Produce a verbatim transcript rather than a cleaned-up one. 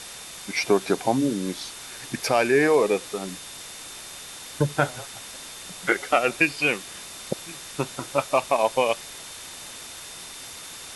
üç dört yapamıyor muyuz? İtalya'ya orası hani. Kardeşim. Ama